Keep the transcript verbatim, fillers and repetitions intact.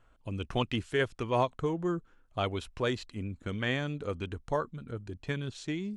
On the twenty-fifth of October, I was placed in command of the Department of the Tennessee